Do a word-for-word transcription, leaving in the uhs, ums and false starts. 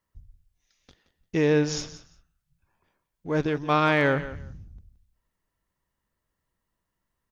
is whether Meyer